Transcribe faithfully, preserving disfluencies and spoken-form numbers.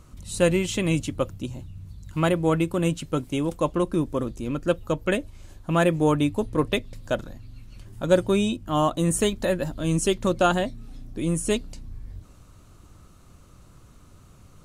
शरीर से नहीं चिपकती है, हमारे बॉडी को नहीं चिपकती है, वो कपड़ों के ऊपर होती है। मतलब कपड़े हमारे बॉडी को प्रोटेक्ट कर रहे हैं। अगर कोई इंसेक्ट इंसेक्ट होता है तो इंसेक्ट